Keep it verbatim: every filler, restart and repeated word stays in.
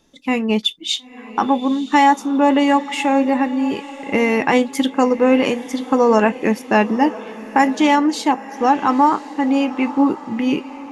erken geçmiş. Ama bunun hayatını böyle yok şöyle hani e, entrikalı böyle entrikalı olarak gösterdiler. Bence yanlış yaptılar ama hani bir bu bir